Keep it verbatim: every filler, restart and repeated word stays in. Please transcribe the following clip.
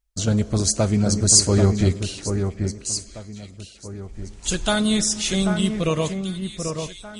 że nie pozostawi nas bez swojej opieki. Czytanie z księgi proroka.